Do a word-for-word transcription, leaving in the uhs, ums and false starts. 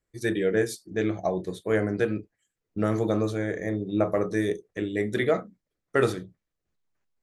exteriores de los autos. Obviamente n- no enfocándose en la parte eléctrica, pero sí.